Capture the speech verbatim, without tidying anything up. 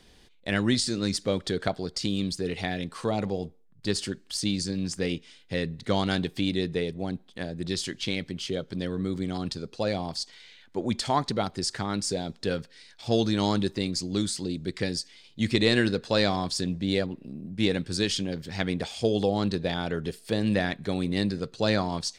And I recently spoke to a couple of teams that had had incredible district seasons. They had gone undefeated. They had won uh, the district championship, and they were moving on to the playoffs. But we talked about this concept of holding on to things loosely, because you could enter the playoffs and be able be in a position of having to hold on to that or defend that going into the playoffs.